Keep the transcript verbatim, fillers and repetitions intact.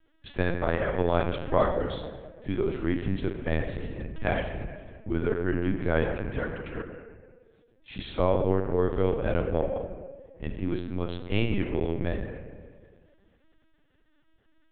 Stand by Aveline's progress through those regions of fancy and passion with her new guide conductor. She saw Lord Orville at a ball, and he was the most amiable of men.